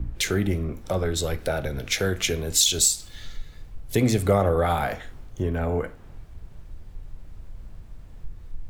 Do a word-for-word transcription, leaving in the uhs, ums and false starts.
treating others like that in the church, and it's just things have gone awry, you know.